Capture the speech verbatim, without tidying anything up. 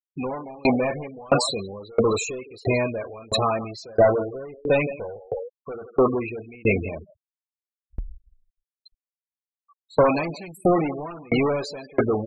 Norm only met him once and was able to shake his hand that one time. He said, "I was very thankful for the privilege of meeting him." So in nineteen forty-one, the U S entered the